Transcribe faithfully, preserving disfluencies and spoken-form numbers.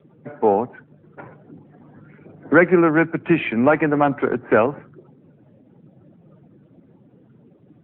thought, regular repetition, like in the mantra itself,